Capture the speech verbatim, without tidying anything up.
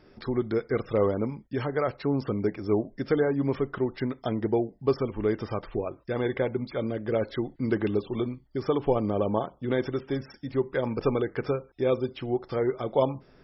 ትውልደ ኤርትራውያንም የሀገራቸውን ሰንደቅ ይዘው የተለያዩ መፈክሮችን አንግበው በሰልፉ ላይ ተሳትፈዋል። የአሜሪካ ድምጽ ያናገራቸው እንደገለጹልን የሰልፉ ዋና ዓላማ ዩናይትድ ስቴትስ ኢትዮጵያን በተመለከተ የያዘችው ወቅታዊ አቋም